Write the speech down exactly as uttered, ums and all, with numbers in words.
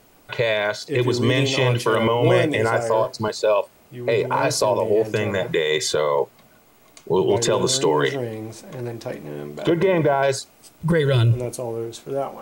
cast, it was mentioned for a moment, and I thought to myself, hey, I saw the whole thing that day, so we'll, we'll tell the story. Rings and then tighten them back. Good game, guys. Great run. And that's all there is for that one.